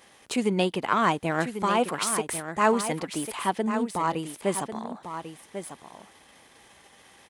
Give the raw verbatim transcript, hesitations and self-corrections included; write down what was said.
To the naked eye, there are five or six thousand of these heavenly bodies visible.